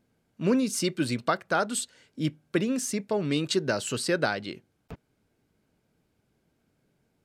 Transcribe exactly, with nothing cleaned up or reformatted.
municípios impactados e principalmente da sociedade.